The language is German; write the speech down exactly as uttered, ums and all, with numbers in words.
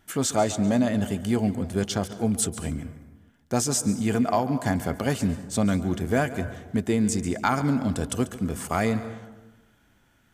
einflussreichen Männer in Regierung und Wirtschaft umzubringen. Das ist in ihren Augen kein Verbrechen, sondern gute Werke, mit denen sie die Armen, Unterdrückten befreien